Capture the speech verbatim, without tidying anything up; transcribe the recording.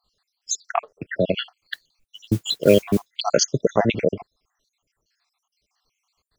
Und, ähm, es gibt einige